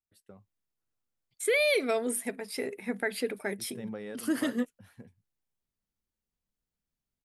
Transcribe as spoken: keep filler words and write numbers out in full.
Então, Sim, vamos repartir, repartir o e se tem quartinho. banheiro no quarto?